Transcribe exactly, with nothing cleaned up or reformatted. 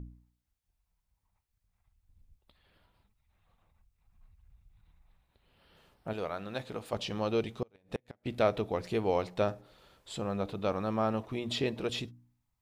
Allora, non è che lo faccio in modo ricorrente, è capitato qualche volta, sono andato a dare una mano qui in centro città.